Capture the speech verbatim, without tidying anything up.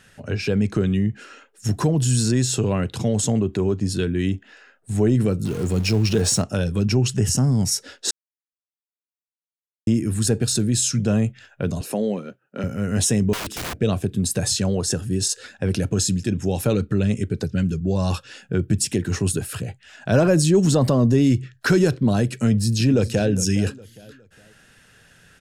jamais connu. Vous conduisez sur un tronçon d'autoroute isolé. Vous voyez que votre, votre, jauge, d'essence, euh, votre jauge d'essence et vous apercevez soudain, euh, dans le fond, euh, un, un symbole qui rappelle en fait une station au service avec la possibilité de pouvoir faire le plein et peut-être même de boire euh, petit quelque chose de frais. À la radio, vous entendez Coyote Mike, un D J local, dire